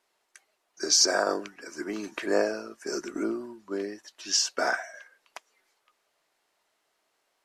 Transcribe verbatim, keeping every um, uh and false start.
The sound of the ringing canal filled the room with despair.